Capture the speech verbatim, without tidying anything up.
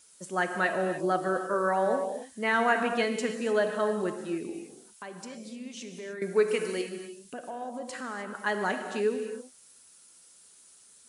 Just like my old lover Earl, now I begin to feel at home with you. I did use you very wickedly, but all the time I liked you.